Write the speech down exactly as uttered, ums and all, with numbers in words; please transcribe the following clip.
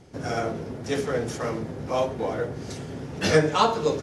uh, different from bulk water. And optical